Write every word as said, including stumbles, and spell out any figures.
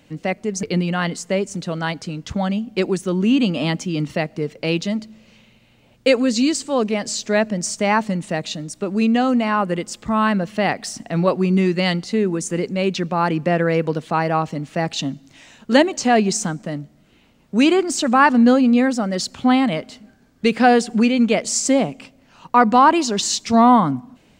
infectives in the United States until nineteen twenty. It was the leading anti-infective agent. It was useful against strep and staph infections, but we know now that its prime effects, and what we knew then too, was that it made your body better able to fight off infection. Let me tell you something. We didn't survive a million years on this planet because we didn't get sick. Our bodies are strong.